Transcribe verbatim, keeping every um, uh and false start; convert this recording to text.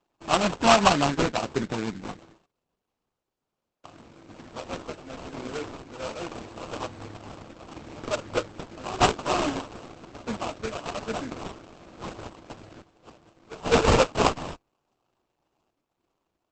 あの人はまあ何回か会ってる限りで。